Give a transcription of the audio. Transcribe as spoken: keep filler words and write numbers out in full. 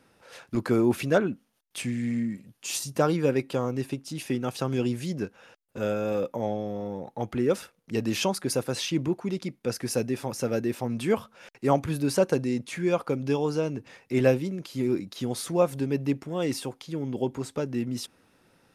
Donc, euh, au final, tu, tu- si tu arrives avec un effectif et une infirmerie vide euh, en, en play-off, il y a des chances que ça fasse chier beaucoup d'équipes parce que ça, défend, ça va défendre dur. Et en plus de ça, tu as des tueurs comme DeRozan et Lavine qui, qui ont soif de mettre des points et sur qui on ne repose pas des missions